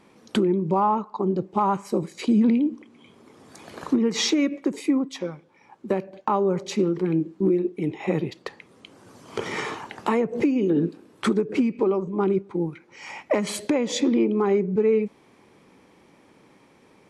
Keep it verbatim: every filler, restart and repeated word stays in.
to embark on the path of healing will shape the future that our children will inherit. I appeal to the people of Manipur, especially my brave